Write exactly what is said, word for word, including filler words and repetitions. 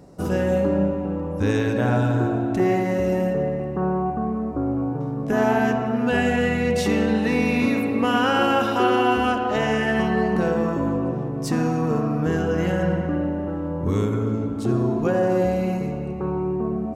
That I did that made you leave my heart and go to a million worlds away.